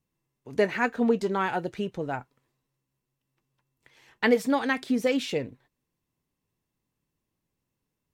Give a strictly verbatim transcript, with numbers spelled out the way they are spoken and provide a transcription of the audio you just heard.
then how can we deny other people that? And it's not an accusation.